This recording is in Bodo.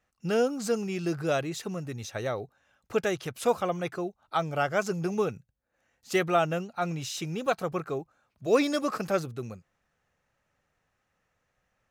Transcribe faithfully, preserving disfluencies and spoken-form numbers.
नों जोंनि लोगोआरि सोमोन्दोनि सायाव फोथायखेबस' खालामनायखौ आं रागा जोंदोंमोन, जेब्ला नों आंनि सिंनि बाथ्राफोरखौ बयनोबो खोन्थाजोबदोंमोन।